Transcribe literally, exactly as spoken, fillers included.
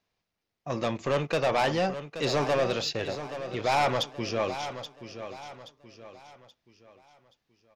El d'enfront que davalla és el de la drecera, i va a mas Pujols.